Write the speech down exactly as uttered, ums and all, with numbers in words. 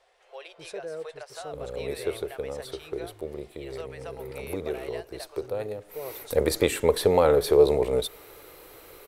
Комісія з фінансів республіки видержала це испытание, обеспечив максимальную всевозможность